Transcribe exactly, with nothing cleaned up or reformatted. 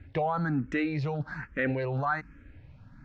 diamond diesel, and we're laying